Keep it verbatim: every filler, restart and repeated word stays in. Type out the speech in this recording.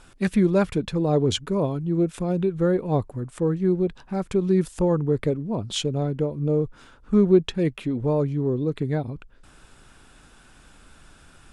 If you left it till I was gone, you would find it very awkward, for you would have to leave Thornwick at once, and I don't know who would take you while you were looking out.